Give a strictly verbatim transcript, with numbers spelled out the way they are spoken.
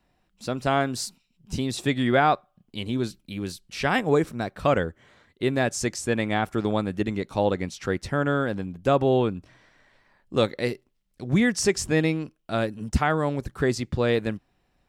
Sometimes teams figure you out, and he was he was shying away from that cutter in that sixth inning after the one that didn't get called against Trey Turner, and then the double. And look, a weird sixth inning, uh, Tyrone with the crazy play, then